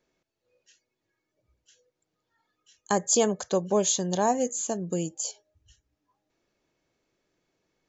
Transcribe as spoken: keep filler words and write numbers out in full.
а тем кто больше нравится быть